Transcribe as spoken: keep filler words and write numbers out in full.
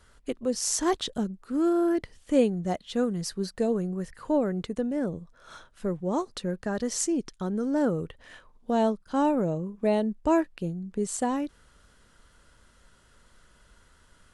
It was such a good thing that Jonas was going with corn to the mill, for Walter got a seat on the load, while Caro ran barking beside